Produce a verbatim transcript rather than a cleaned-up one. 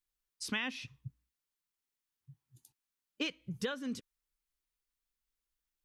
Smash. It doesn't